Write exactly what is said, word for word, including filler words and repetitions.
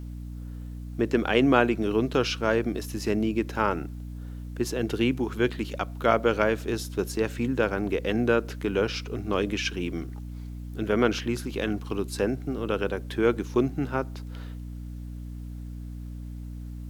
Mit dem einmaligen Runterschreiben ist es ja nie getan. Bis ein Drehbuch wirklich abgabereif ist, wird sehr viel daran geändert, gelöscht und neu geschrieben. Und wenn man schließlich einen Produzenten oder Redakteur gefunden hat,